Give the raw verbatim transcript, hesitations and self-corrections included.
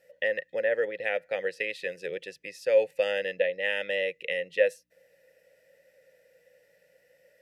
And whenever we'd have conversations, it would just be so fun and dynamic and just